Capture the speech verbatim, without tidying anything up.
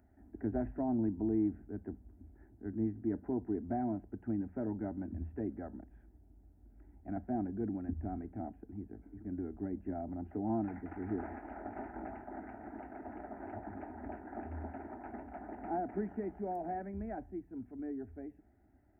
because I strongly believe that the, there needs to be appropriate balance between the federal government and state governments. And I found a good one in Tommy Thompson. He's, a, he's going to do a great job, and I'm so honored that you're here. I appreciate you all having me. I see some familiar faces.